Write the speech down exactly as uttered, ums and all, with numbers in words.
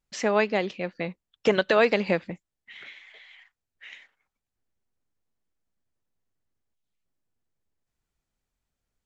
se oiga el jefe, que no te oiga el jefe.